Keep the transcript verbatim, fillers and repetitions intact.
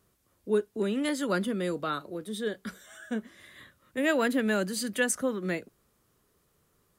我我应该是完全没有吧，我就是应该完全没有，就是 dress code 没